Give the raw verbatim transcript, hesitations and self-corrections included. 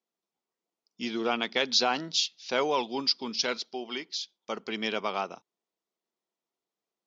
I durant aquests anys feu alguns concerts públics per primera vegada.